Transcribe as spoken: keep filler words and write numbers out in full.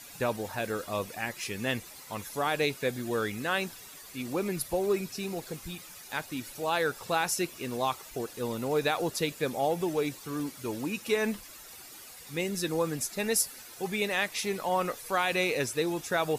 doubleheader of action. Then on Friday, February ninth, the women's bowling team will compete at the Flyer Classic in Lockport, Illinois. That will take them all the way through the weekend. Men's and women's tennis will be in action on Friday as they will travel